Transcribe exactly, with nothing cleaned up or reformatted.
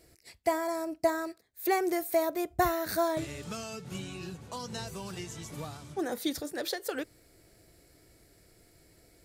Tam tam, flemme de faire des paroles. Les mobiles, en avant les histoires. On infiltre Snapchat sur le...